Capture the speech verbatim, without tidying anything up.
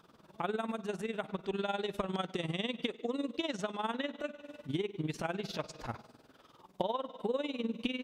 अल्लामा जज़ीर रहमतुल्लाह अलैह फरमाते हैं कि उनके ज़माने तक ये एक मिसाली शख्स था और कोई इनकी